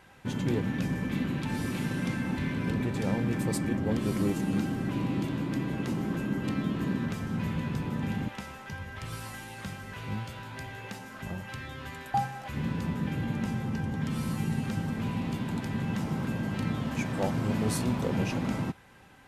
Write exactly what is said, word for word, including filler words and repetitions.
Stil. In G T A und Need for Speed One gedriften. Ich brauche nur Musik, aber schon.